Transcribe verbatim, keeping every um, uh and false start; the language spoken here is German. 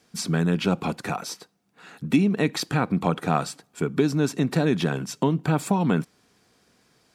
Manager Podcast, dem Expertenpodcast für Business Intelligence und Performance